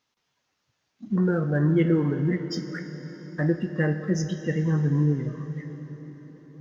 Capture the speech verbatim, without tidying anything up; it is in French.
Il meurt d'un myélome multiple à l'hôpital presbytérien de New York.